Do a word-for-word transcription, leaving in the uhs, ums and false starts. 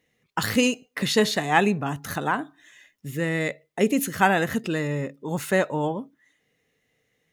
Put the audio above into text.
הכי קשה שהיה לי בהתחלה, זה הייתי צריכה ללכת לרופא אור,